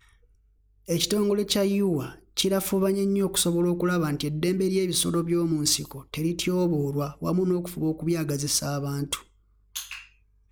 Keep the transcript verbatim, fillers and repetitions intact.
Ekitongole kya U A kirafubanye nnyo okusobola okulaba nti eddembe ly'ebisolo by'omu nsiko terityoboolwa wamu n'okufuba okubyagazisa abantu.